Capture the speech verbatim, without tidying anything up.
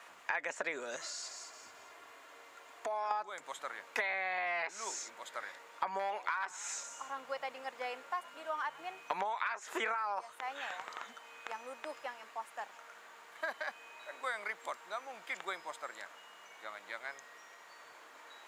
agak serius. Pot. Gue imposternya. Kes. Lu imposternya. Among Us. Orang gue tadi ngerjain tas di ruang admin. Among Us viral. Biasanya ya, yang nuduh yang imposter. Kan gue yang report, nggak mungkin gue imposternya. Jangan-jangan